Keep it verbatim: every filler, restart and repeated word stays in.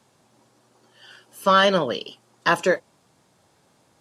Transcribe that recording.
Finally, after